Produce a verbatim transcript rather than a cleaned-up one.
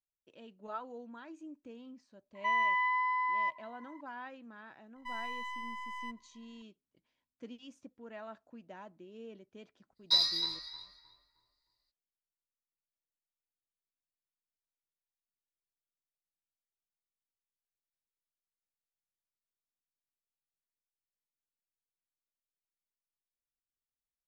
é igual ou mais intenso até, é, ela não vai, ma- ela não vai assim se sentir triste por ela cuidar dele, ter que cuidar dele.